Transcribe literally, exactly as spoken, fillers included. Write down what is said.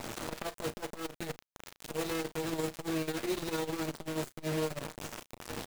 ولا تموتن إلا وأنتم مسلمون